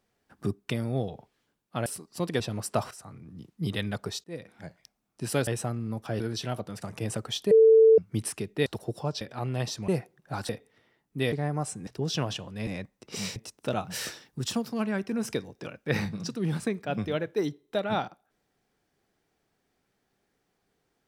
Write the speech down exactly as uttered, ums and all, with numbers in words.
物件をあれ そ, その時は社のスタッフさん に, に連絡して、はい、でそれさんの会社で知らなかったんですけど検索して見つけてここは案内してもらってあで違いますねどうしましょうねって言ったら、うん、うちの隣空いてるんですけどって言われてちょっと見ませんかって言われて行ったら